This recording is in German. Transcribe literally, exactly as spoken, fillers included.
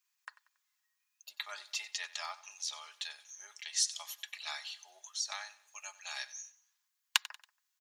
Die Qualität der Daten sollte möglichst oft gleich hoch sein oder bleiben.